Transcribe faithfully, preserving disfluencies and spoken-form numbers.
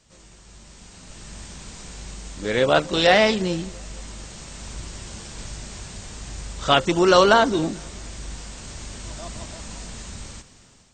मेरे बाद कोई आया ही नहीं। खातिबुल औलाद हूं।